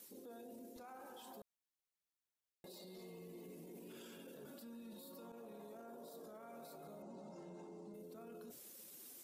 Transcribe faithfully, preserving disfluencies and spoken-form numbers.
Fantastisch. Ты история сказка, не только